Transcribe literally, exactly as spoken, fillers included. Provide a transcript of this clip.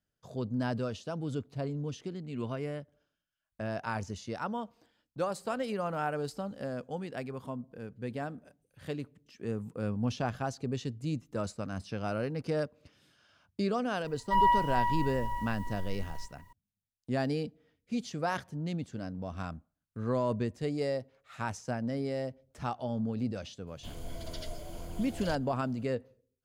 خود نداشتن بزرگترین مشکل نیروهای ارزشیه. اما داستان ایران و عربستان، امید اگه بخوام بگم خیلی مشخص که بشه دید داستان از چه قراره، اینه که ایران و عربستان دو تا رقیب منطقه‌ای هستن. یعنی هیچ وقت نمیتونن با هم رابطه حسنه تعاملی داشته باشن. میتونن با هم دیگه